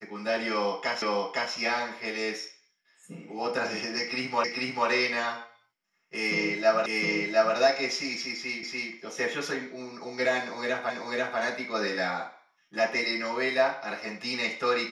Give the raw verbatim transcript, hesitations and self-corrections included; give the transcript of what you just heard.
secundario Casi, Casi Ángeles, sí. u otras de, de, Cris, de Cris Morena. Eh, sí, la, eh, la verdad que sí, sí, sí, sí. O sea, yo soy un, un, gran, un, gran, un gran fanático de la, la telenovela argentina histórica.